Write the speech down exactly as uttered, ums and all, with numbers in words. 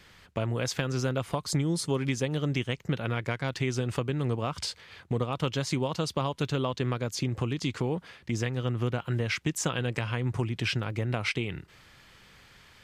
Beim U S-Fernsehsender Fox News wurde die Sängerin direkt mit einer Gaga-These in Verbindung gebracht. Moderator Jesse Waters behauptete laut dem Magazin Politico, die Sängerin würde an der Spitze einer geheimen politischen Agenda stehen.